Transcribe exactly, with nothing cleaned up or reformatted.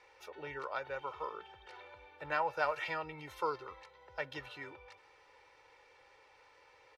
leader I've ever heard. And now, without hounding you further, I give you